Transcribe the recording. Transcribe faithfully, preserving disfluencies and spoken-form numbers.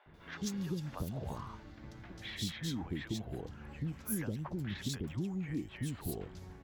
中央繁华是智慧生活与自然共生的优越居所。